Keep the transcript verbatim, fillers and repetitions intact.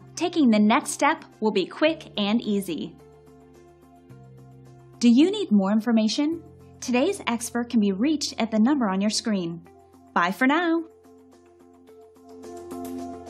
Taking the next step will be quick and easy. Do you need more information? Today's expert can be reached at the number on your screen. Bye for now.